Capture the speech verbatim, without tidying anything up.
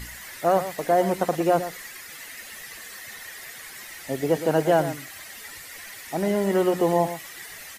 Oh, pagkain mo sa kabigas. May bigas ka na dyan. Ano yung niluluto mo?